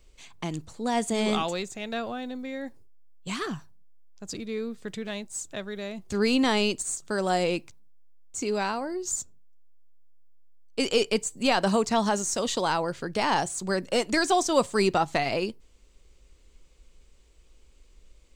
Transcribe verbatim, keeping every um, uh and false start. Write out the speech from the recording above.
and pleasant. You always hand out wine and beer? Yeah. That's what you do for two nights every day? Three nights for like two hours. It, it, it's, yeah, the hotel has a social hour for guests where it, there's also a free buffet.